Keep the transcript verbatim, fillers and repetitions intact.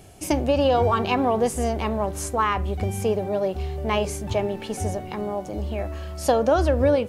Recent video on emerald. This is an emerald slab. You can see the really nice gemmy pieces of emerald in here. So those are really